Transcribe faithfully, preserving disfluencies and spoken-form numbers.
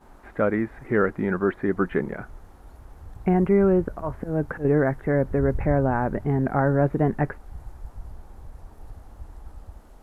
studies here at the University of Virginia. Andrew is also a co-director of the Repair Lab and our resident expert